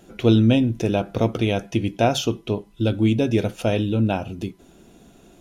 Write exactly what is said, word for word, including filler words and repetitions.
Attualmente la propria attività sotto la guida di Raffaello Nardi.